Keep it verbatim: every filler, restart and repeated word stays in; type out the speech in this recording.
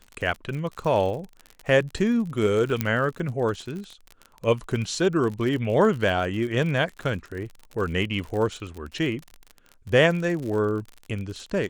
Captain McCall had two good American horses, of considerably more value in that country, where native horses were cheap, than they were in the States.